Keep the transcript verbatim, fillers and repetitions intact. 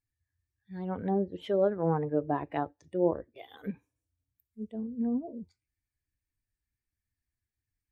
I don't know if she'll ever want to go back out the door again. I don't know.